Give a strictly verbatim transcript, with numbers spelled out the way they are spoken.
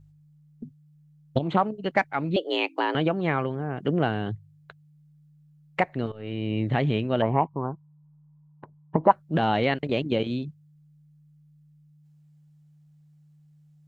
Ổng sống với cái cách ổng viết nhạc là nó giống nhau luôn á, đúng là cách người thể hiện qua lời hát luôn á. Nó chắc đời anh nó giản dị.